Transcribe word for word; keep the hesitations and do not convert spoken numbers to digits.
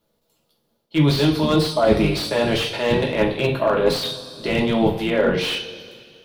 He was influenced by the Spanish pen and ink artist Daniel Vierge.